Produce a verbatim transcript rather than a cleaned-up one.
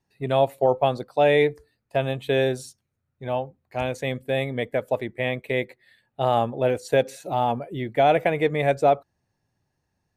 you know, four pounds of clay, ten inches, you know, kind of the same thing. Make that fluffy pancake. Um, let it sit. Um, you got to kind of give me a heads up.